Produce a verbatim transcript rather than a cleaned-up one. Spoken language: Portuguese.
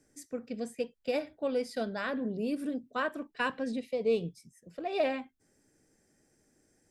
porque você quer colecionar o livro em quatro capas diferentes. Eu falei, é.